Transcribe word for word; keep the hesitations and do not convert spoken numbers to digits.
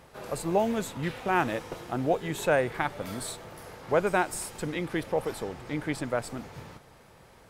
As long as you plan it and what you say happens, whether that's to increase profits or increase investment,